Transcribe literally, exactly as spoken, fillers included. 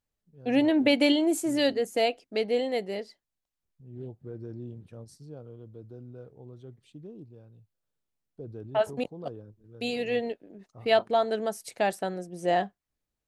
Yani Ürünün bedelini size ödesek, bedeli nedir? yok, bedeli imkansız yani, öyle bedelle olacak bir şey değil yani. Bedeli çok Tazmin kolay yani. Ben bir ürün ha, fiyatlandırması çıkarsanız bize.